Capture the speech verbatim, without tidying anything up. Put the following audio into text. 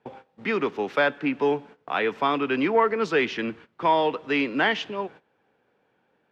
beautiful fat people, I have founded a new organization called the National